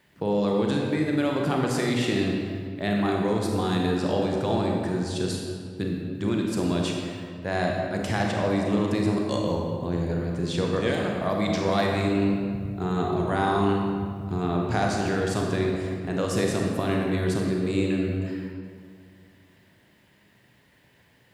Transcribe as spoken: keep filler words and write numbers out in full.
Or we'll just be in the middle of a conversation and my roast mind is always going because it's just been doing it so much that I catch all these little things. I'm like, uh-oh, oh yeah, I gotta write this joke. Or yeah. I'll be driving uh, around uh, a passenger or something and they'll say something funny to me or something mean and